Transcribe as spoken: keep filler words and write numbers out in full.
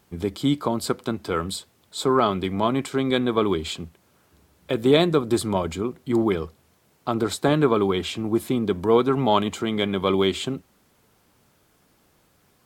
the key concept and terms surrounding monitoring and evaluation. At the end of this module, you will understand evaluation within the broader monitoring and evaluation,